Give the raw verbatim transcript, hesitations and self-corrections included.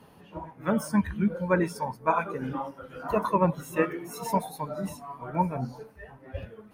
vingt-cinq rue Convalescence Barakani, quatre-vingt-dix-sept, six cent soixante-dix, Ouangani